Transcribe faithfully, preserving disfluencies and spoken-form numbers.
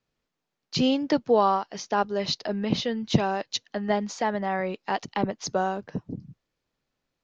Jean Dubois established a mission church and then seminary at Emmetsburg.